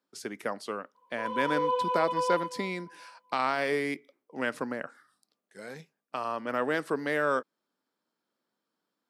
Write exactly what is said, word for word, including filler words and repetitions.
city councilor. And then in two thousand seventeen, I ran for mayor. Okay. Um, and I ran for mayor